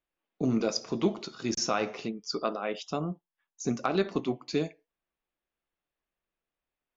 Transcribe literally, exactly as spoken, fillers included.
Um das Produktrecycling zu erleichtern, sind alle Produkte